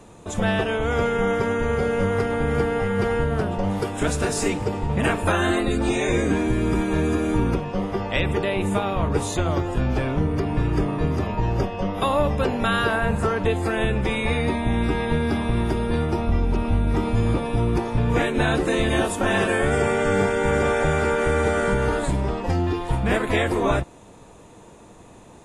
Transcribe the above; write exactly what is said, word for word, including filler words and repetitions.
Trust I seek and I find in you. Every day for us something new. Open mind for a different view. When nothing else matters, never cared for what